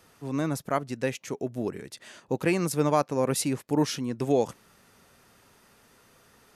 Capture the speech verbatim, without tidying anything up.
Вони насправді дещо обурюють. Україна звинуватила Росію в порушенні двох